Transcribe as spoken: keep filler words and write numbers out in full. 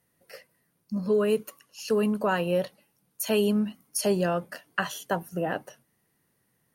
Nghlwyd, llwyn gwair, teim, taeog, alldafliad.